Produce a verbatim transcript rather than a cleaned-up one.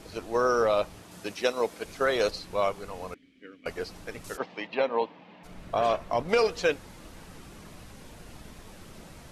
as it were, uh, the General Petraeus, well, we don't want to compare him, I guess, to any earthly general, uh, a militant